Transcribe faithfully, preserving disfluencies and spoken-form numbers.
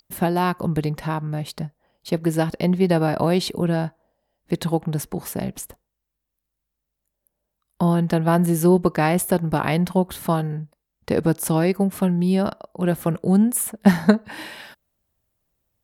Verlag unbedingt haben möchte. Ich habe gesagt, entweder bei euch oder wir drucken das Buch selbst. Und dann waren sie so begeistert und beeindruckt von der Überzeugung von mir oder von uns,